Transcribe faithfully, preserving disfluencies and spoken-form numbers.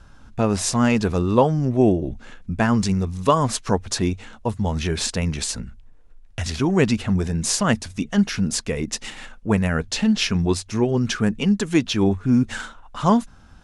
by the side of a long wall bounding the vast property of Monjo Stangerson. It had already come within sight of the entrance gate when our attention was drawn to an individual who, half